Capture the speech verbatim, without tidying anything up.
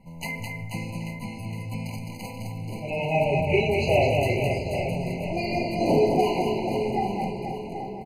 Can I have a pizza?